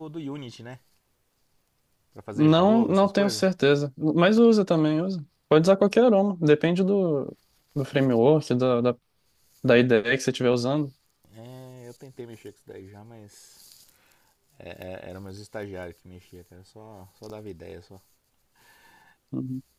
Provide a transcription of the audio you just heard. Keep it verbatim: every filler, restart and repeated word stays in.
do Unity, né? Pra fazer Não, jogo, não essas tenho coisas. certeza. Mas usa também, usa. Pode usar qualquer aroma. Depende do, do framework, da, da, da ideia que você estiver usando. É, eu tentei mexer com isso daí já, mas é, é, eram meus estagiários que mexiam, cara. Só, só dava ideia, só. Uhum.